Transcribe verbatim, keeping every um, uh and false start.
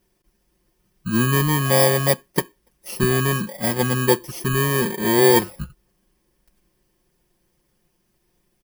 Дүйнөнү маалыматтык суунун агымында түшүнүү оор.